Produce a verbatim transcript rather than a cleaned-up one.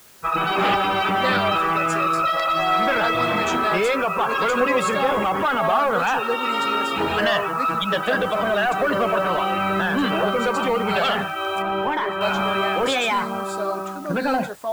முடி வச்சிருக்கேன் உங்க அப்பா நான் பாவல அண்ணே இந்த திருட்டு பசங்களை போலீஸ்ல படுத்துறோம் ஒருத்தன் தப்பிச்சு ஓடி போயிட்டான் ஓடா ஓடியா என்னக்கா